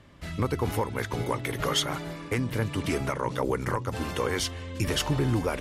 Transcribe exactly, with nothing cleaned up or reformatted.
No te conformes con cualquier cosa. Entra en tu tienda Roca o en roca punto es y descubre el lugar